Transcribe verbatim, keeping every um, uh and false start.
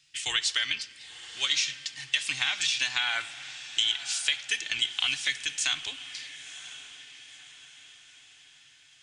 Before experiment, what you should definitely have is you should have the affected and the unaffected sample.